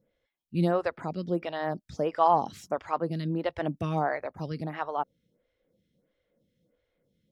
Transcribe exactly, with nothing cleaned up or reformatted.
You know, they're probably going to play golf. They're probably going to meet up in a bar. They're probably going to have a lot